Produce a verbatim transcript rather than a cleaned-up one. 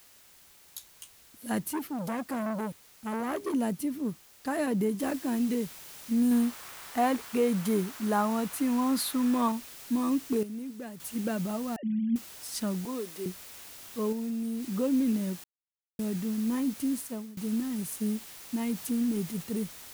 Látìfù Jákàndé Alhaji Látìfù Káyọ̀dé Jákàndé ní L K J làwọn tí wọ́n súnmọ́ mọ́ ń pè nígbà tí bàbá wà ní Ṣàngóòde. Òun ni gómìnà Èkó ní ọdún nineteen seventy-nine sí nineteen eighty-three.